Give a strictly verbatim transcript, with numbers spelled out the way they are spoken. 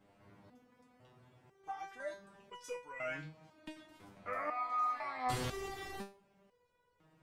Patrick? What's up, Ryan? Ah!